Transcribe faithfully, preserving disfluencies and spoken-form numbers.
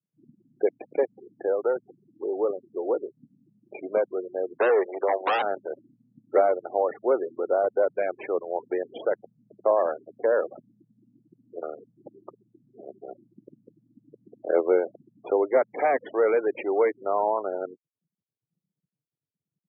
fifty-fifty. Tell her we're willing to go with it. She met with him every day, and you don't mind uh, driving the horse with him, but I, I damn sure don't want to be in the second car in the caravan. Uh, and, uh, we, so we got tax, really, that you're waiting on, and